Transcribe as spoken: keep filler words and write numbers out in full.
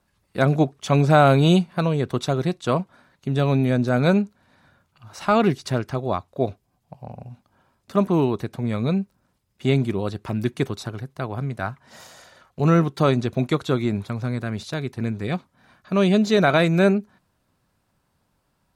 양국 정상이 하노이에 도착을 했죠. 김정은 위원장은 사흘을 기차를 타고 왔고 어, 트럼프 대통령은 비행기로 어젯밤 늦게 도착을 했다고 합니다. 오늘부터 이제 본격적인 정상회담이 시작이 되는데요. 하노이 현지에 나가 있는